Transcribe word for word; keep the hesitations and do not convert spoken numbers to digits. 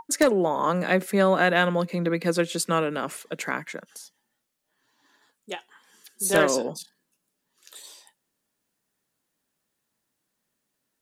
It's get long, I feel, at Animal Kingdom because there's just not enough attractions. Yeah. So...